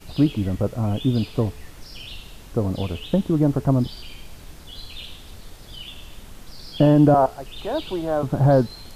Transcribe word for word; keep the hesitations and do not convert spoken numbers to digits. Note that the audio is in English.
squeak even, but uh, even still, still in order. Thank you again for coming. And uh, I guess we have had